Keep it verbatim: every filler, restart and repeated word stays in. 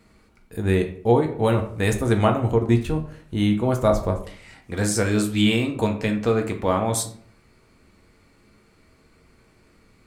de hoy, bueno, de esta semana, mejor dicho. ¿Y cómo estás, Paz? Gracias a Dios, bien, contento de que podamos